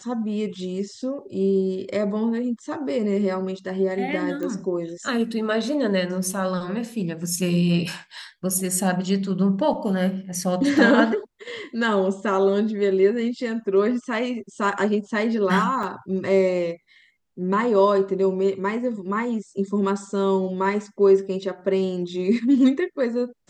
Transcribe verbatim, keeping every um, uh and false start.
sabia disso e é bom a gente saber, né, realmente da É, realidade das não. coisas. Aí tu imagina, né? No salão, minha filha, você você sabe de tudo um pouco, né? É só tu tá lá dentro. Não, o salão de beleza a gente entrou, a gente sai, sa- a gente sai de lá é, maior, entendeu? Me- Mais, ev- mais informação, mais coisa que a gente aprende, muita coisa